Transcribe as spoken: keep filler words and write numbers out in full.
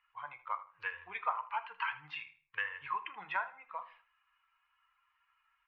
하니까 네. 우리 그 아파트 단지 네. 이것도 문제 아닙니까?